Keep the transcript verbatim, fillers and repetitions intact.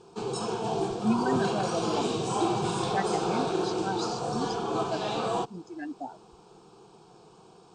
Viuen a l'aigua dolça, mediterràniament als mars salins de la Patagònia continental.